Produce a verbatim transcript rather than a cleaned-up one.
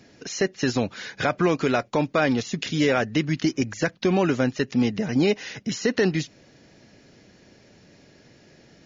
cette saison. Rappelons que la campagne sucrière a débuté exactement le vingt-sept mai dernier et cette industrie